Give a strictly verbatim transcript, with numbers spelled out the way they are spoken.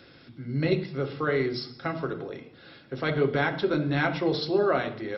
make the phrase comfortably. If I go back to the natural slur idea,